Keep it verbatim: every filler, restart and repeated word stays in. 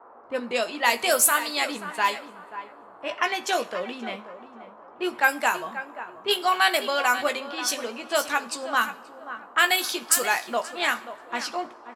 对不对？伊内底有啥物啊？你毋知？诶，安尼才有道理呢。你有感觉无？等讲咱会无人花灵机先落去做探子嘛？安尼翕出来录影，还是讲